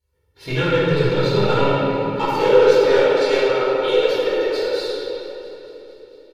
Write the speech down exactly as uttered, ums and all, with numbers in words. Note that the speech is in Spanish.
Finalmente se trasladaron hacia el oeste a Luisiana y el este de Texas.